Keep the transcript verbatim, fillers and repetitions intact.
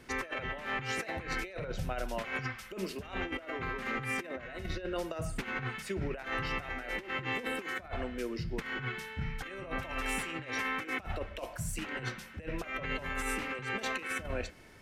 terremotos, certas guerras, maremotos. Vamos lá mudar o rumo. Se a laranja não dá sumo, se o buraco está mais louco, vou surfar no meu esgoto. Neurotoxinas, hepatotoxinas, dermatotoxinas, mas quem são estas?